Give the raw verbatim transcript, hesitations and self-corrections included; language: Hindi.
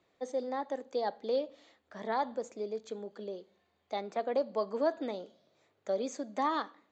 असेल ना तर ते आपले घरात बसलेले चिमुकले त्यांच्याकडे बघवत नाही तरीसुद्धा